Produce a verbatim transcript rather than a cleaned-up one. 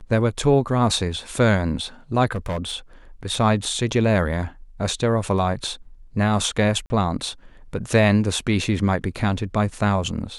There were tall grasses, ferns, lycopods, besides Sigillaria, asterophilites, now scarce plants, but then the species might be counted by thousands.